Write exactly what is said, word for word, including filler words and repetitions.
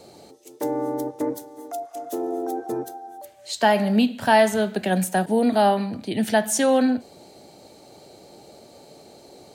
Steigende Mietpreise, begrenzter Wohnraum, die Inflation.